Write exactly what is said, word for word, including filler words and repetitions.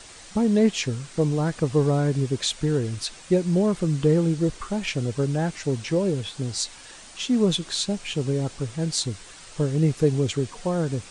by nature from lack of variety of experience, yet more from daily repression of her natural joyousness, she was exceptionally apprehensive where anything was required of